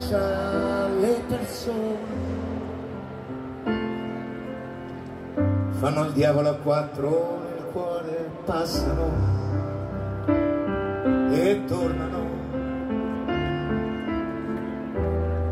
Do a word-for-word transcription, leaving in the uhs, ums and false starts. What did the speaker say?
Le persone fanno il diavolo a quattro nel cuore, passano e tornano